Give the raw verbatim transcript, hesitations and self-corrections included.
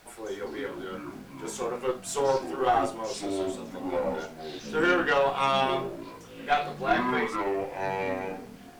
Hopefully you'll be able to just sort of absorb through osmosis or something like that. So here we go. Um, we got the black face.